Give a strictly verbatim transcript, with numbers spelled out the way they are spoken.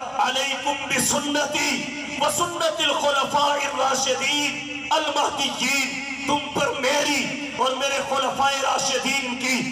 अलैकुम बिसुन्नती व सुन्नतिल खुलफाइर राशिदीन अल महदिय्यीन, तुम पर मेरी और मेरे खुलफाए राशिदीन की